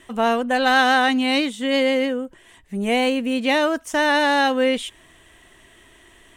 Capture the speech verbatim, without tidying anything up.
Wałdalaniej żył, w niej widział cały świat.